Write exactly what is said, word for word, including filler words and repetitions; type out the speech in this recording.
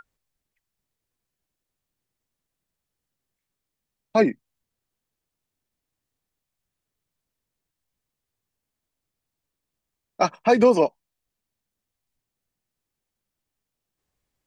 はい。あ、はい、どうぞ。